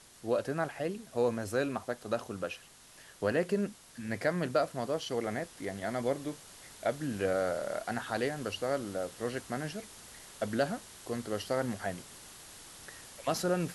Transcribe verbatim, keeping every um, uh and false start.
في وقتنا الحالي هو ما زال محتاج تدخل بشري. ولكن نكمل بقى في موضوع الشغلانات. يعني انا برضو قبل آه، انا حاليا بشتغل بروجكت مانجر. قبلها كنت بشتغل محامي مثلا.